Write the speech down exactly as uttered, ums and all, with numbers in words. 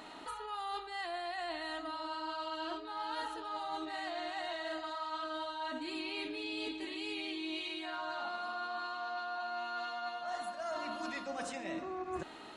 Zdravi budi, domaćine!